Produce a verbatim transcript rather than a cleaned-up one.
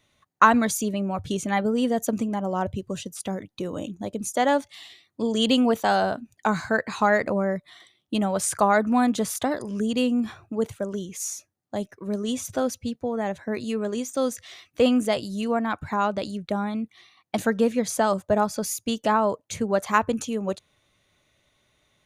I'm receiving more peace. And I believe that's something that a lot of people should start doing. Like, instead of leading with a, a hurt heart or, you know, a scarred one, just start leading with release. Like, release those people that have hurt you, release those things that you are not proud that you've done, and forgive yourself, but also speak out to what's happened to you and what